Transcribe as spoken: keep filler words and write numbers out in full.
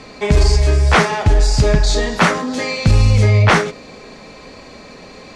Searching for meaning.